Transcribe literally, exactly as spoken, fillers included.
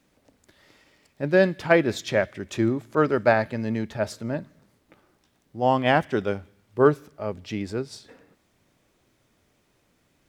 And then Titus chapter two, further back in the New Testament, long after the birth of Jesus.